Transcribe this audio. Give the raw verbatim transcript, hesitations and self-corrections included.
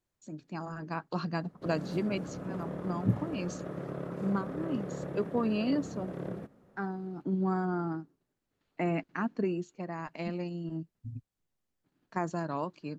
Assim, que tenha larga, largado a faculdade de medicina, não, não conheço. Mas eu conheço ah, uma é, atriz que era Ellen Kazaroff,